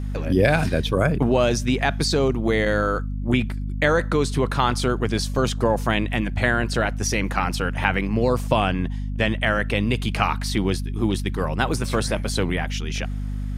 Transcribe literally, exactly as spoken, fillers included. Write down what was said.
Yeah, that's right. Was the episode where we Eric goes to a concert with his first girlfriend, and the parents are at the same concert having more fun than Eric and Nikki Cox, who was who was the girl. And that was the first episode we actually shot.